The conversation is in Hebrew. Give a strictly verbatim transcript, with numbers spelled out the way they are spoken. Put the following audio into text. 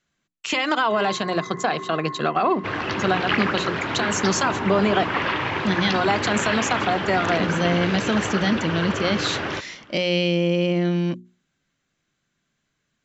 כן ראו עליי שאני לחוצה, אפשר להגיד שלא ראו, אז אולי נתנו פשוט צ'אנס נוסף, בואו נראה. מעניין. ואולי הצ'אנס הנוסף היה יותר... זה מסר לסטודנטים, לא להתייאש.